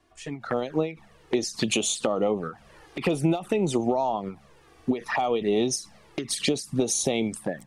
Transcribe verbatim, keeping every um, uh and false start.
option currently is to just start over. Because nothing's wrong with how it is. It's just the same thing.